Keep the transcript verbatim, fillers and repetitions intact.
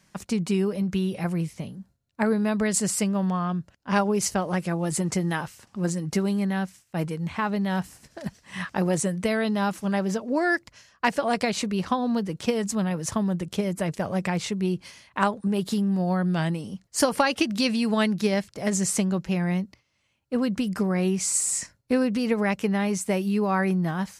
have to do and be everything. I remember as a single mom, I always felt like I wasn't enough. I wasn't doing enough. I didn't have enough. I wasn't there enough. When I was at work, I felt like I should be home with the kids. When I was home with the kids, I felt like I should be out making more money. So if I could give you one gift as a single parent, it would be grace. It would be to recognize that you are enough.